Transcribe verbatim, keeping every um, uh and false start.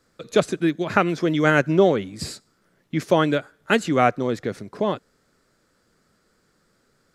But just the, what happens when you add noise, you find that as you add noise, go from quiet